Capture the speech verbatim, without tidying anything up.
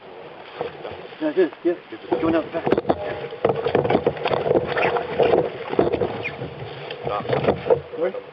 That's it, yeah. Going out the back. Sorry?